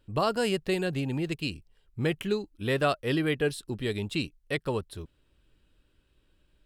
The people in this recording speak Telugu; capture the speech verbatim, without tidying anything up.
బాగా ఎత్తైన దీనిమీదకి మెట్లు లేదా ఎలివేటర్స్ ఉపయోగించి ఎక్కవచ్చు.